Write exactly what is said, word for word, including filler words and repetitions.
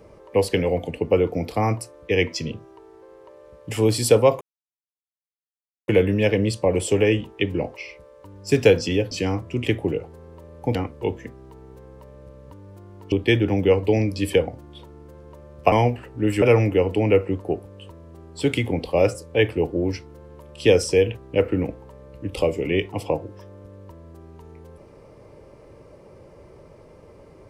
lorsqu'elle ne rencontre pas de contraintes et rectiligne. Il faut aussi savoir que la lumière émise par le soleil est blanche, c'est-à-dire tient toutes les couleurs, contient aucune. Dotée de longueurs d'onde différentes. Par exemple, le violet a la longueur d'onde la plus courte, ce qui contraste avec le rouge qui a celle la plus longue, ultraviolet, infrarouge.